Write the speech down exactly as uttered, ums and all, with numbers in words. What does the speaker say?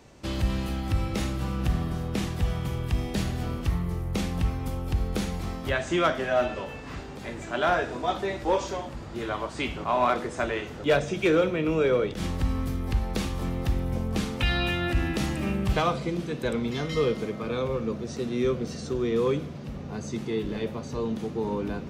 Y así va quedando. Ensalada de tomate, pollo y el arrocito. Vamos a ver qué sale esto. Y así quedó el menú de hoy. Estaba gente terminando de preparar lo que es el video que se sube hoy, así que la he pasado un poco la